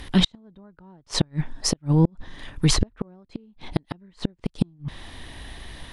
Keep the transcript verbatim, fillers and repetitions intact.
I shall adore God, sir, said Raoul, respect royalty, and ever serve the king.